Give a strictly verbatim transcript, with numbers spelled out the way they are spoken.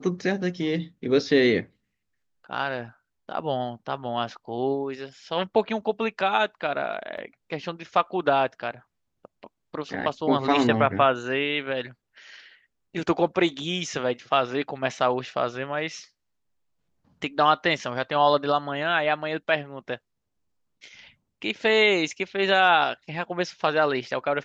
Tudo certo aqui. E você aí? Cara, tá bom, tá bom as coisas. Só um pouquinho complicado, cara. É questão de faculdade, cara. O professor Ah, passou pô, uma fala lista não, pra cara. fazer, velho. Eu tô com preguiça, velho, de fazer, começar hoje a fazer, mas tem que dar uma atenção. Já tenho aula dele amanhã, aí amanhã ele pergunta: Quem fez? Quem fez a. Quem já começou a fazer a lista? Aí o cara